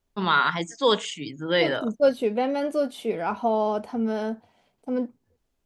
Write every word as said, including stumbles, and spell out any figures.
干嘛？还是作曲之类的？作曲作曲，Batman 作曲，然后他们他们。